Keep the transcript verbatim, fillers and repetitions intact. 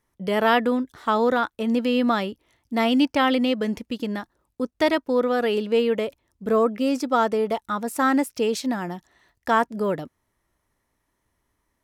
ഡെറാഡൂൺ, ഹൗറ എന്നിവയുമായി നൈനിറ്റാളിനെ ബന്ധിപ്പിക്കുന്ന ഉത്തരപൂർവ റെയിൽവേയുടെ ബ്രോഡ് ഗേജ് പാതയുടെ അവസാന സ്റ്റേഷനാണ് കാത്ഗോഡം.